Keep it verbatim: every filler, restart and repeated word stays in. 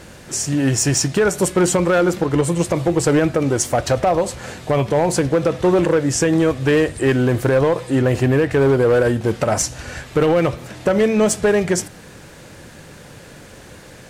Si, si, si quieres, estos precios son reales porque los otros tampoco se veían tan desfachatados cuando tomamos en cuenta todo el rediseño del enfriador y la ingeniería que debe de haber ahí detrás. Pero bueno, también no esperen que